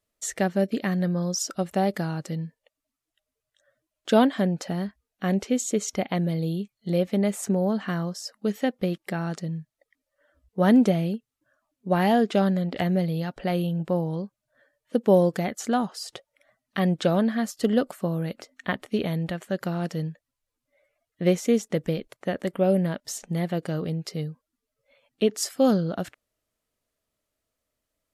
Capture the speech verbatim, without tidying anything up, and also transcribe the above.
discover the animals of their garden. John Hunter and his sister Emily live in a small house with a big garden. One day, while John and Emily are playing ball, the ball gets lost, and John has to look for it at the end of the garden. This is the bit that the grown-ups never go into. It's full of